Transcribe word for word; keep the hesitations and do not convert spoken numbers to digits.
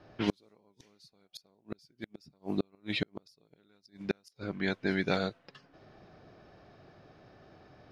با گزار آگاه صاحب سهام رسیدیم به سهامدارانی که به مسائل از این دست اهمیت نمیدهند.